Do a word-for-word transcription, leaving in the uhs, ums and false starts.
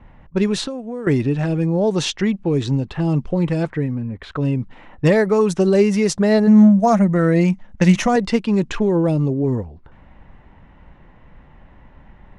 But he was so worried at having all the street boys in the town point after him and exclaim, "There goes the laziest man in Waterbury," that he tried taking a tour around the world.